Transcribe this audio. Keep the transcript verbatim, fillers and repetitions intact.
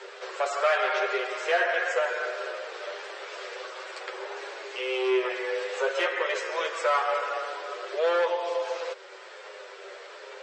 москальник четыредесятница, и затем повествуется о